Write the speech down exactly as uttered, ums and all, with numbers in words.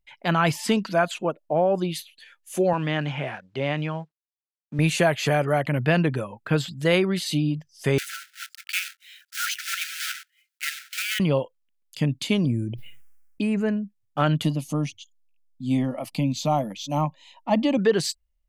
And I think that's what all these four men had, Daniel, Meshach, Shadrach, and Abednego, because they received faith. Daniel continued even unto the first year of King Cyrus. Now, I did a bit of